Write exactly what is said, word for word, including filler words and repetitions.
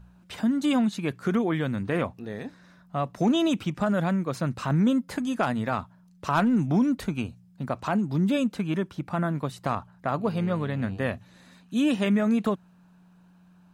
편지 형식의 글을 올렸는데요. 네. 아, 본인이 비판을 한 것은 반민특위가 아니라 반문특위, 그러니까 반문재인 특위를 비판한 것이다라고 해명을 했는데 이 해명이 더